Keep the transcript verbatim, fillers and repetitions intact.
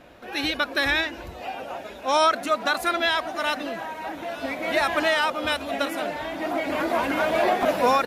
ही भक्त हैं और जो दर्शन मैं आपको करा दूं ये अपने आप में अद्भुत दर्शन और